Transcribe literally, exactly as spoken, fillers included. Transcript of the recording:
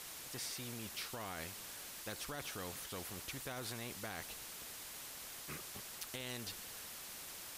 to see me try. That's retro, so from two thousand eight back. And